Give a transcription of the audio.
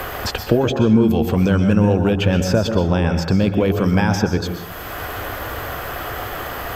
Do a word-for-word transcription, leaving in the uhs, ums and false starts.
forced removal from their mineral-rich ancestral lands to make way for massive expansion.